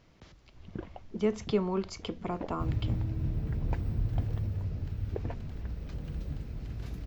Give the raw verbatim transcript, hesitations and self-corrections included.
детские мультики про танки